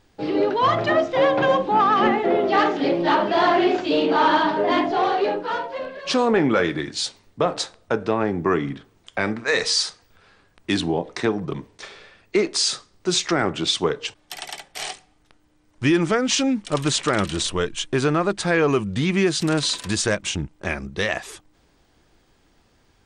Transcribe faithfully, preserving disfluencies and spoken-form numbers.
Do you want to stand a while? Just lift up the receiver, that's all you've got to do. Charming ladies, but a dying breed. And this is what killed them. It's the Strowger switch. The invention of the Strowger switch is another tale of deviousness, deception, and death.